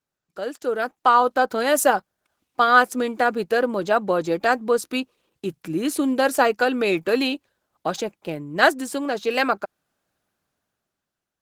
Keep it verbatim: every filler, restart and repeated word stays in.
Medical स्टोरांत पावतां थंय आसा, पांच मिण्टां भितर म्हज्या बजेटांत बसपी इतली सुंदर सायकल मेळटली अशें केन्नाच दिसूंक नाशिल्लें म्हाका.